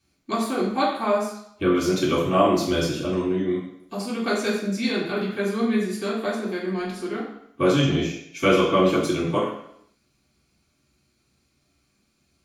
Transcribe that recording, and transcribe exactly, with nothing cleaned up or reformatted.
Machst du im Podcast? Ja, aber wir sind hier doch namensmäßig anonym. Achso, du kannst ja zensieren, aber die Person, wenn sie es hört, weiß nicht, wer gemeint ist, oder? Weiß ich nicht. Ich weiß auch gar nicht, ob sie den Podcast...